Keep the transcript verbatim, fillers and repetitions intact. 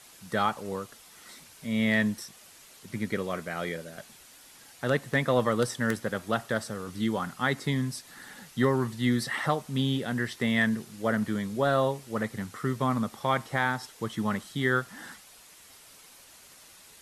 dot org, and I think you'll get a lot of value out of that. I'd like to thank all of our listeners that have left us a review on iTunes. Your reviews help me understand what I'm doing well, what I can improve on on the podcast, what you want to hear.